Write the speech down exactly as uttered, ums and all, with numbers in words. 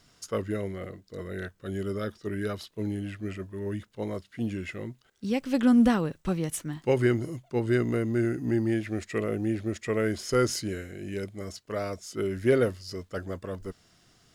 stawione, tak jak pani redaktor i ja wspomnieliśmy, że było ich ponad pięćdziesiąt. Jak wyglądały, powiedzmy? Powiem, powiemy, my, my mieliśmy wczoraj, mieliśmy wczoraj sesję, jedna z prac, wiele tak naprawdę